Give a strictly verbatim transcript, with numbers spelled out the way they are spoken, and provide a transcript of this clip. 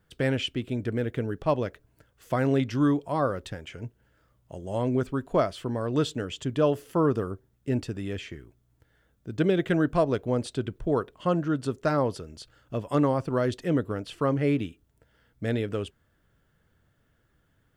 Spanish-speaking Dominican Republic finally drew our attention, along with requests from our listeners to delve further into the issue. The Dominican Republic wants to deport hundreds of thousands of unauthorized immigrants from Haiti. Many of those